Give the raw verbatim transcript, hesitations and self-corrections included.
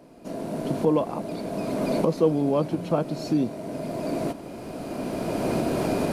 to follow up. Also, we want to try to see